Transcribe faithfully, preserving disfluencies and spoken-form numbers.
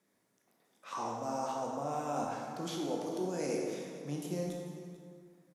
好嘛好嘛，都是我不对，明天